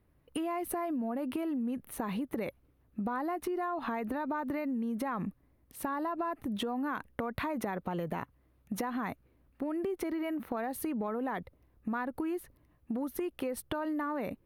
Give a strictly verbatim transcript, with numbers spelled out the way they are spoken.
ᱮᱭᱟᱭᱥᱟᱭ ᱢᱚᱲᱮ ᱜᱮᱞ ᱢᱤᱛ ᱥᱟᱹᱦᱤᱛ ᱨᱮ ᱵᱟᱞᱟᱡᱤ ᱨᱟᱣ ᱦᱟᱭᱫᱨᱟᱵᱟᱫ ᱨᱮᱱ ᱱᱤᱡᱟᱢ ᱥᱟᱞᱟᱵᱟᱫ ᱡᱚᱝ ᱟᱜ ᱴᱚᱴᱷᱟᱭ ᱡᱟᱨᱯᱟ ᱞᱮᱫᱟ, ᱡᱟᱦᱟᱸᱭ ᱯᱚᱱᱰᱤᱪᱮᱨᱤ ᱨᱮᱱ ᱯᱷᱚᱨᱟᱥᱤ ᱵᱚᱲᱞᱟᱴ ᱢᱟᱨᱠᱩᱤᱥ ᱵᱩᱥᱤᱼᱠᱮᱥᱴᱮᱞᱱᱟᱣ ᱮ